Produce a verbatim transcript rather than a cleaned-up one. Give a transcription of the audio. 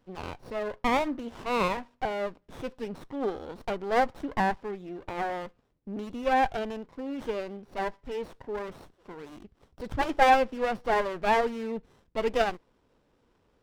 Uh, so on behalf of Shifting Schools, I'd love to offer you our Media and Inclusion self-paced course free. It's a twenty-five U S dollar value, but again,